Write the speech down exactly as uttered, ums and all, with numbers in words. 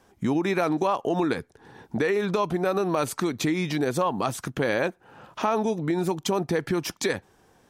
요리란과 오믈렛, 내일 더 빛나는 마스크 제이준에서 마스크팩, 한국민속촌 대표 축제